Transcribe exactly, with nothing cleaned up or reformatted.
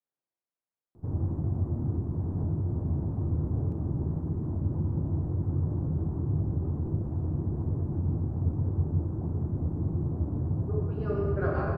Sofía un trabajo.